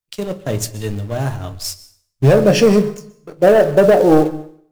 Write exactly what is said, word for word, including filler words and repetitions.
killer place within the warehouse. في هالمشاهد بدأوا